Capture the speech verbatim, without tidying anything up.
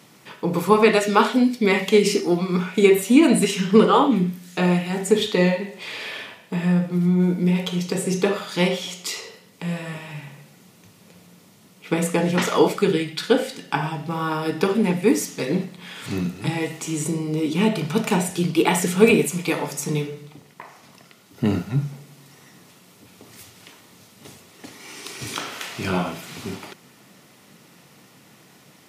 Und bevor wir das machen, merke ich, um jetzt hier einen sicheren Raum äh, herzustellen, äh, merke ich, dass ich doch recht, äh, ich weiß gar nicht, ob es aufgeregt trifft, aber doch nervös bin, mhm. äh, diesen, ja, den Podcast, die, die erste Folge jetzt mit dir aufzunehmen. Mhm. Ja,